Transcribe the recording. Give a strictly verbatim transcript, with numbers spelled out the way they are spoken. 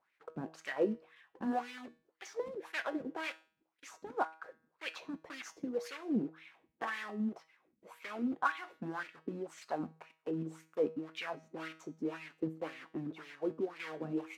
Mum's game, while this little fat little bat is stuck, which happens to us all. And the thing I have right being stuck is that you're just there to do everything and you're wiggling your way